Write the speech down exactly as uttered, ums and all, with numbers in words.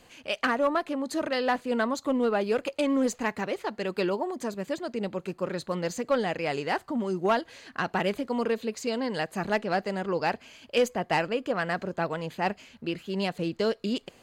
Eh, aroma que muchos relacionamos con Nueva York en nuestra cabeza, pero que luego muchas veces no tiene por qué corresponderse con la realidad, como igual aparece como reflexión en la charla que va a tener lugar esta tarde y que van a protagonizar Virginia Feito y